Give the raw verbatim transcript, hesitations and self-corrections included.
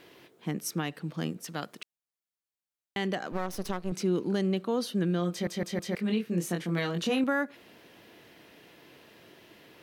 hence my complaints about the. And uh, we're also talking to Lynn Nichols from the Military Committee from the Central Maryland Chamber.